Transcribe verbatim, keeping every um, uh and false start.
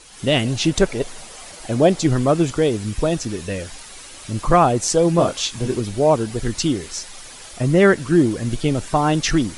Then she took it, and went to her mother's grave and planted it there, and cried so much that it was watered with her tears. And there it grew and became a fine tree,